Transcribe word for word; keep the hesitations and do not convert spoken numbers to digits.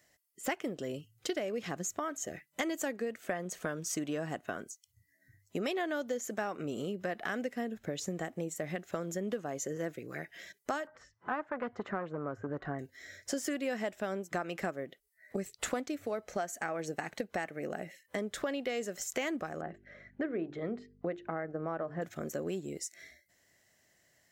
Secondly, today we have a sponsor, and it's our good friends from Sudio Headphones. You may not know this about me, but I'm the kind of person that needs their headphones and devices everywhere. But I forget to charge them most of the time, so Sudio Headphones got me covered. With twenty-four plus hours of active battery life and twenty days of standby life, the Regent, which are the model headphones that we use,